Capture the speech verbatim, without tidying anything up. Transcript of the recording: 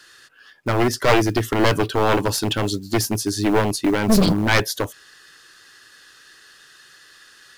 Now this guy is a different level to all of us in terms of the distances he runs. He ran some mad stuff.